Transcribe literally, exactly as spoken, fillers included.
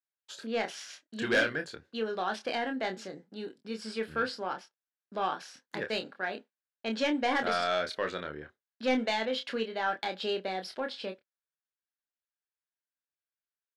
Yes. To Adam Benson. You lost to Adam Benson. You. This is your first mm. loss. Loss, I yes. think, right? And Jen Babish... Uh, as far as I know, yeah. Jen Babish tweeted out at J Bab Sports Chick,